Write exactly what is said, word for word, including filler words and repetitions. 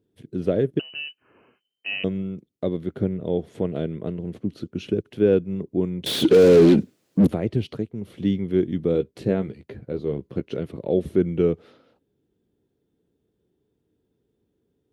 Seil ähm, aber wir können auch von einem anderen Flugzeug geschleppt werden und äh, weite Strecken fliegen wir über Thermik, also praktisch einfach Aufwinde.